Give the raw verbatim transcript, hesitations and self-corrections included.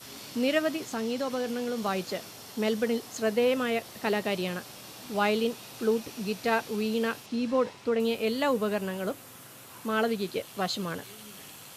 നിരവധി സംഗീതോപകരണങ്ങളും വായിച്ച് മെൽബണിൽ ശ്രദ്ധേയമായ കലാകാരിയാണ്. വയലിൻ, ഫ്ലൂട്ട്, ഗിറ്റാർ, വീണ, കീബോർഡ് തുടങ്ങിയ എല്ലാ ഉപകരണങ്ങളും മാളവികയ്ക്ക് വശമാണ്.